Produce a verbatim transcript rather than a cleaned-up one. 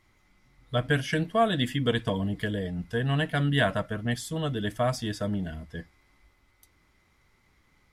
La percentuale di fibre toniche lente non è cambiata per nessuna delle fasi esaminate.